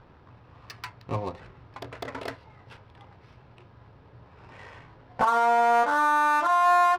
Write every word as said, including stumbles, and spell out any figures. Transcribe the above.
Вот.